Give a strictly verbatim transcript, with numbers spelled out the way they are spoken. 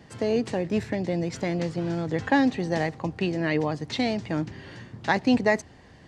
States are different than the standards in other countries that I've competed and I was a champion. I think that's